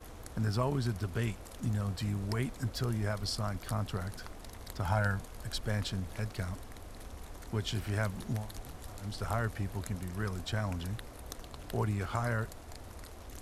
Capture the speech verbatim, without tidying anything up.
And there's always a debate, you know, do you wait until you have a signed contract to hire expansion headcount, which if you have long times to hire people can be really challenging, or do you hire